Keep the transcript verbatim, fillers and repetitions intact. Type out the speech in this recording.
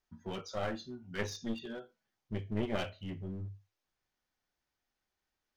Vorzeichen westliche mit negativem